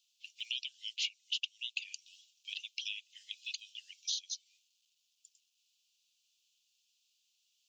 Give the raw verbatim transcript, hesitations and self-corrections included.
Another option was Tony Campbell, but he played very little during the season.